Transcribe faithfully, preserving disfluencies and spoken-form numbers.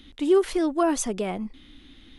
Do you feel worse again?